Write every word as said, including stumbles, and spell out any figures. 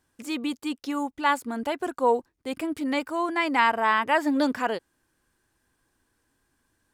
L G B T Q प्लास मोनथायफोरखौ दैखांफिन्नायखौ नायना रागा जोंनो ओंखारो।